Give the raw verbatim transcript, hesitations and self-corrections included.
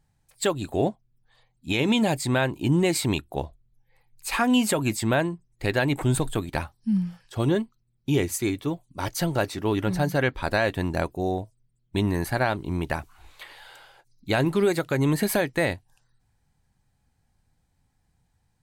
적이고 예민하지만 인내심 있고 창의적이지만 대단히 분석적이다. 음. 저는 이 에세이도 마찬가지로 이런 찬사를 음. 받아야 된다고 믿는 사람입니다. 얀그루에 작가님은 세 살 때